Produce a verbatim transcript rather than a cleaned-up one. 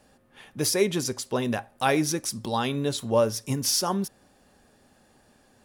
The sages explain that Isaac's blindness was, in some